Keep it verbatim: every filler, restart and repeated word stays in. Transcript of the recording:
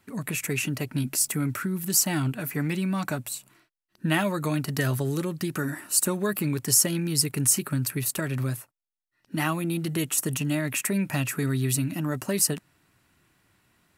orchestration techniques to improve the sound of your MIDI mockups. Now we're going to delve a little deeper, still working with the same music and sequence we've started with. Now we need to ditch the generic string patch we were using and replace it